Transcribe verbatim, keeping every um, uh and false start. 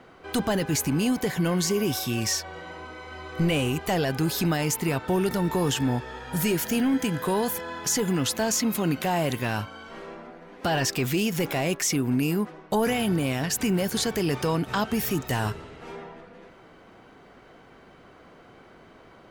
του Πανεπιστημίου Τεχνών Ζηρίχης. Νέοι ταλαντούχοι μαέστροι από όλο τον κόσμο διευθύνουν την ΚΟΘ σε γνωστά συμφωνικά έργα. Παρασκευή δεκαέξι Ιουνίου, ώρα εννέα, στην αίθουσα τελετών Άπη Θήτα.